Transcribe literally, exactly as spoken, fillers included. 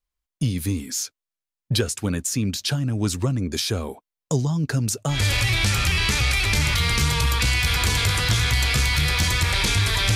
E Vs. Just when it seemed China was running the show, along comes I.